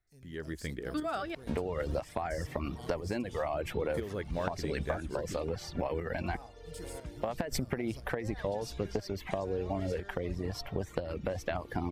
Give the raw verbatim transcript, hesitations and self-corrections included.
be everything to everyone. Well, yeah. The door, the fire from that was in the garage would have like possibly burned both of us while we were in there. Well, I've had some pretty crazy calls, but this was probably one of the craziest with the best outcome.